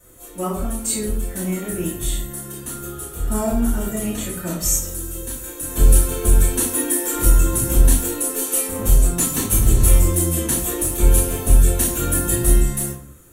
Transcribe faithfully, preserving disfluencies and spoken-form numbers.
Welcome to Hernando Beach, home of the Nature Coast.